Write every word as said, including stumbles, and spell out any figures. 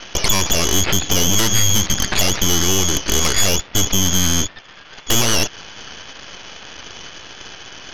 compound interest, like whenever you look at the calculator on it, and like how simple it is, and like